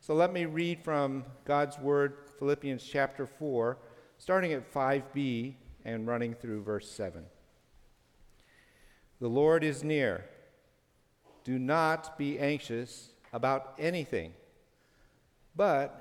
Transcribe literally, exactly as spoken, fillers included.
So let me read from God's Word, Philippians chapter four, starting at five b and running through verse seven. The Lord is near. Do not be anxious about anything, but